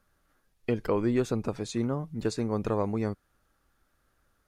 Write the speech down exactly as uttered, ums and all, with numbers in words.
El caudillo santafesino ya se encontraba muy enfermo.